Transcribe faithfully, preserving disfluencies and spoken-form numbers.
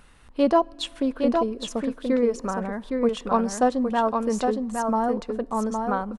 He adopts frequently a sort of curious manner, which on a sudden melts into the smile of an honest man.